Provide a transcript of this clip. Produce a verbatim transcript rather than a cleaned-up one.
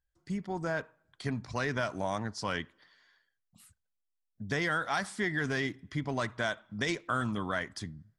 people that can play that long, it's like they are, I figure they, people like that, they earn the right to